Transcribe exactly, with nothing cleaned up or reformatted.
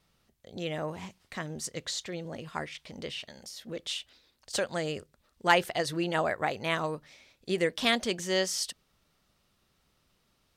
you know, comes extremely harsh conditions, which certainly life as we know it right now either can't exist